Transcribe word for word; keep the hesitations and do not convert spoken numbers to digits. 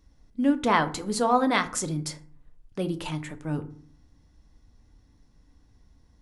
No doubt it was all an accident, Lady Cantrip wrote.